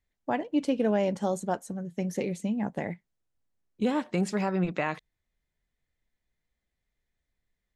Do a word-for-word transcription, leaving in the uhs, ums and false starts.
Why don't you take it away and tell us about some of the things that you're seeing out there? Yeah, thanks for having me back.